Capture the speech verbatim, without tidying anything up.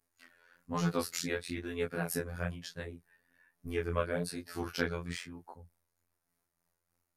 Może to sprzyjać jedynie pracy mechanicznej, nie wymagającej twórczego wysiłku.